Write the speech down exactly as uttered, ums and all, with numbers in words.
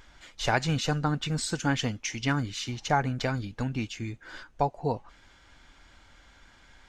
辖境相当今四川省曲江以西、嘉陵江以东地区，包括